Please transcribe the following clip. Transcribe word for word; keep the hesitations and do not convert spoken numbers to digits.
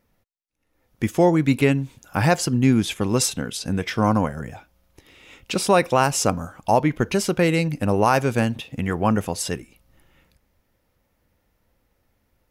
Before we begin, I have some news for listeners in the Toronto area. Just like last summer, I'll be participating in a live event in your wonderful city.